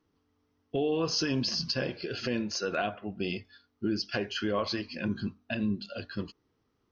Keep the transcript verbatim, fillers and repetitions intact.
Orr seems to take offence at Appleby, who is patriotic and and a conformist.